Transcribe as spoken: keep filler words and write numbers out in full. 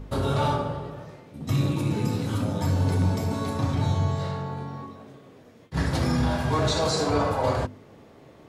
Bonne chance,